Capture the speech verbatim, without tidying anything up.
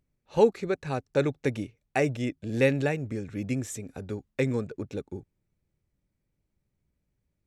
ꯍꯧꯈꯤꯕ ꯊꯥ ꯇꯔꯨꯛꯇꯒꯤ ꯑꯩꯒꯤ ꯂꯦꯟꯗꯂꯥꯏꯟ ꯕꯤꯜ ꯔꯤꯗꯤꯡꯁꯤꯡ ꯑꯗꯨ ꯑꯩꯉꯣꯟꯗ ꯎꯠꯂꯛꯎ꯫